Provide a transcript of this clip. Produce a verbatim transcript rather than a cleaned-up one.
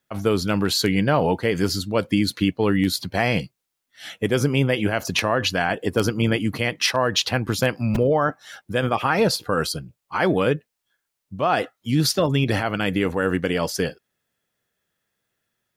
have those numbers so you know, okay, this is what these people are used to paying. It doesn't mean that you have to charge that. It doesn't mean that you can't charge ten percent more than the highest person. I would, but you still need to have an idea of where everybody else is.